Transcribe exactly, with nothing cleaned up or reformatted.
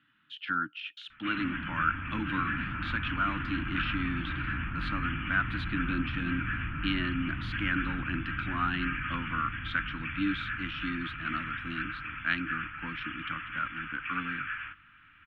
Church splitting apart over sexuality issues, the Southern Baptist Convention in scandal and decline over sexual abuse issues and other things, the anger quotient we talked about a little bit earlier.